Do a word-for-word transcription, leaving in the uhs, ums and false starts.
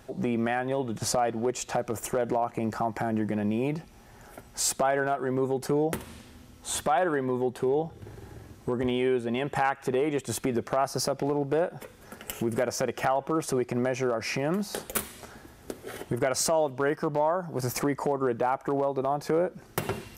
the manual to decide which type of thread locking compound you're going to need, spider nut removal tool, spider removal tool. We're going to use an impact today just to speed the process up a little bit. We've got a set of calipers so we can measure our shims. We've got a solid breaker bar with a three-quarter adapter welded onto it.